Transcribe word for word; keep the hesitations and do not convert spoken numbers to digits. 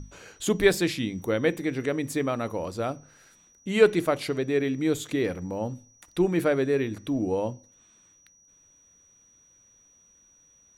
Su P S cinque, metti che giochiamo insieme a una cosa, io ti faccio vedere il mio schermo, tu mi fai vedere il tuo,